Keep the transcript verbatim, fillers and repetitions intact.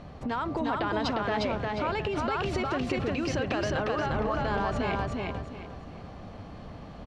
नाम को हटाना चाहता है। हालांकि इस बात से फिल्म के प्रोड्यूसर करण अरोड़ा बहुत नाराज हैं।